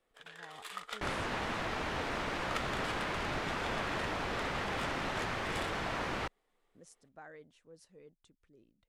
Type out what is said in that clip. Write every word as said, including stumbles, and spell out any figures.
Mister Burridge was heard to plead.